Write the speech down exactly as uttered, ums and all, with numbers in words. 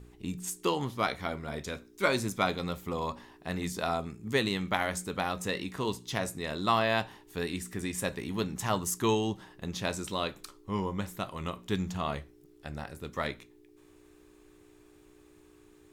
He storms back home later, throws his bag on the floor, and he's um, really embarrassed about it. He calls Chesney a liar for because he said that he wouldn't tell the school, and Ches is like, oh, I messed that one up, didn't I? And that is the break.